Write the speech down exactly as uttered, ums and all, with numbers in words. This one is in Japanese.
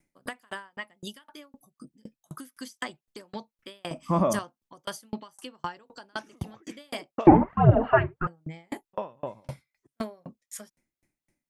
だからなんか苦手を克克服したいって思って、じはゃあ私もバスケ部入ろうかなって気持ちであ。は入ったのね。ああああそうそし